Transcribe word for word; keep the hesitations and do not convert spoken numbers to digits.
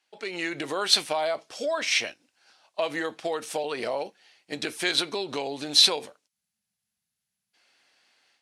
helping you diversify a portion of your portfolio into physical gold and silver.